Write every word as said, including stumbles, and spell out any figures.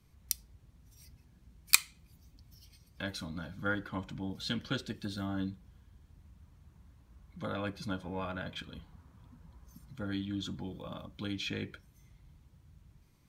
Excellent knife, very comfortable, simplistic design, but I like this knife a lot actually. Very usable uh, blade shape.